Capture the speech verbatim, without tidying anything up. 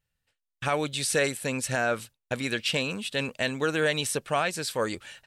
how would you say things have, have either changed and, and were there any surprises for you?